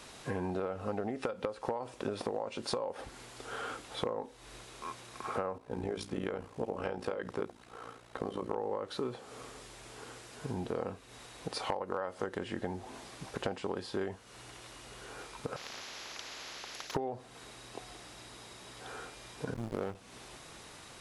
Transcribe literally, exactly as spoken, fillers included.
And uh, underneath that dust cloth is the watch itself. So, oh, and here's the uh, little hand tag that comes with Rolexes. And uh, it's holographic, as you can potentially see. Cool. And uh,